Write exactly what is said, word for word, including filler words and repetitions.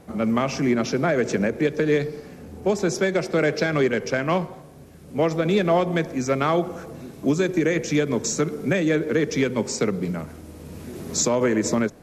nadmašili naše najveće neprijatelje, posle svega što je rečeno i rečeno, možda nije na odmet i za nauk uzeti reči jednog, ne reči jednog Srbina, s ove ili s one